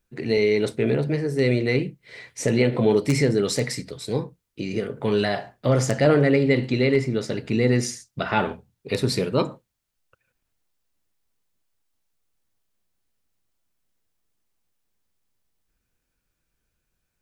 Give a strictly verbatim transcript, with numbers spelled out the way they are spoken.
eh, los primeros meses de mi ley salían como noticias de los éxitos, ¿no? Y dijeron, con la, ahora sacaron la ley de alquileres y los alquileres bajaron. ¿Eso es cierto?